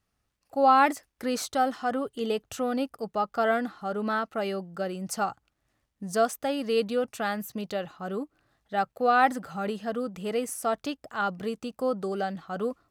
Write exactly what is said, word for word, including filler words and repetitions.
quartz क्रिस्टलहरू electronic उपकरणहरूमा प्रयोग गरिन्छ, जस्तै रेडियो ट्रान्समिटरहरू, र क्वार्ट्ज घडीहरू धेरै सटिक आवृत्तिको दोलनहरू